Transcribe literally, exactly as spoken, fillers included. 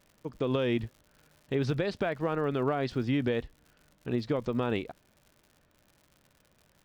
took the lead. He was the best back runner in the race with You Bet, and he's got the money.